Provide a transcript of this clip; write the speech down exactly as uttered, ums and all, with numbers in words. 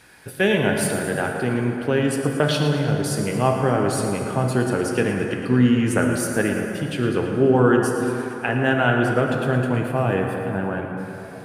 The thing, I started acting in plays professionally. I was singing opera, I was singing concerts, I was getting the degrees, I was studying the teachers' awards, and then I was about to turn twenty-five, and I went,